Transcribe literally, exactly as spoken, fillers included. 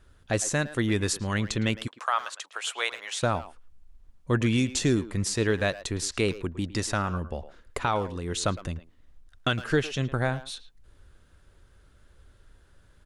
I sent for you this morning to make you promise to persuade him yourself. Or do you too consider that to escape would be dishonorable, cowardly, or something unchristian, perhaps?